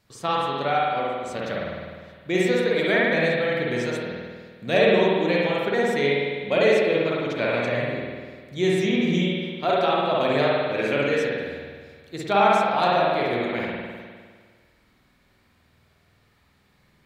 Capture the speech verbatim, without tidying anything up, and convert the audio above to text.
साफ सुथरा और सच्चा बने। बिजनेस में इवेंट मैनेजमेंट के बिजनेस में नए लोग पूरे कॉन्फिडेंस से बड़े स्केल पर कुछ करना चाहेंगे। ये जीन ही हर काम का बढ़िया रिजल्ट दे सकते हैं। स्टार्स आज आपके फेवर में है।